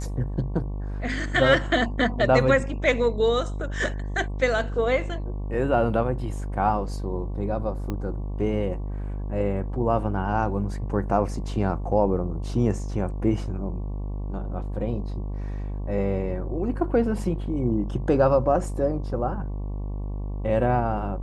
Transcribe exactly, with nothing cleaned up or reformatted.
Não dava, Depois que pegou gosto pela coisa. exato, andava descalço, pegava a fruta do pé, é, pulava na água, não se importava se tinha cobra ou não tinha, se tinha peixe no- na, na frente. É, a única coisa assim que, que pegava bastante lá era